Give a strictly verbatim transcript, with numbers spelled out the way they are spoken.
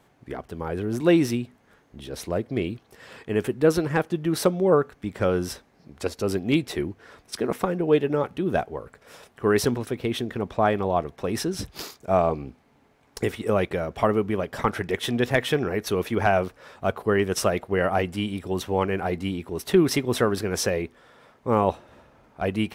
The optimizer is lazy, just like me, and if it doesn't have to do some work because it just doesn't need to, it's going to find a way to not do that work. Query simplification can apply in a lot of places. Um, If you, like uh, part of it would be like contradiction detection, right? So if you have a query that's like where I D equals one and I D equals two, S Q L Server is going to say, well, I D